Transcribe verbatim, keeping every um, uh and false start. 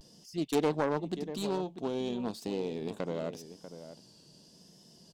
Si quieres jugar más competitivo, pues no sé, descargar